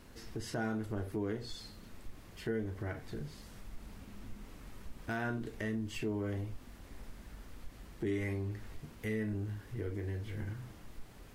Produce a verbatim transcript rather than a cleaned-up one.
the sound of my voice during the practice, and enjoy being in Yoga Nidra.